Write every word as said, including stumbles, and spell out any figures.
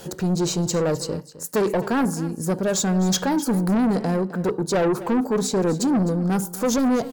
pięćdziesięciolecie. Z tej okazji zapraszam mieszkańców gminy Ełk do udziału w konkursie rodzinnym na stworzenie